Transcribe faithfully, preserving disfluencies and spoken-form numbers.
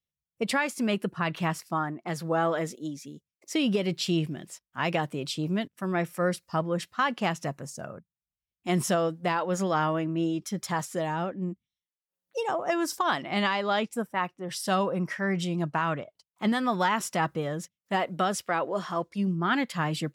It tries to make the podcast fun as well as easy, so you get achievements. I got the achievement for my first published podcast episode. And so that was allowing me to test it out. And, you know, it was fun. And I liked the fact they're so encouraging about it. And then the last step is that Buzzsprout will help you monetize your